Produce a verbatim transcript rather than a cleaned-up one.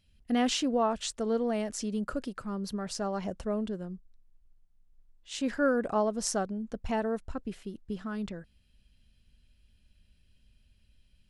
and as she watched the little ants eating cookie crumbs Marcella had thrown to them, she heard all of a sudden the patter of puppy feet behind her.